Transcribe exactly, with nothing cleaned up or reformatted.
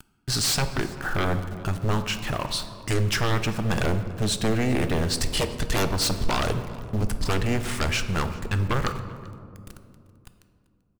is a separate herd of milch cows in charge of a man whose duty it is to keep the table supplied with plenty of fresh milk and butter.